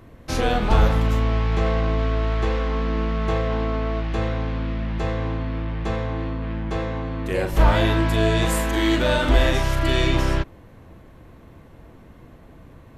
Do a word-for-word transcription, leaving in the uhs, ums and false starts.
Der Feind ist übermächtig.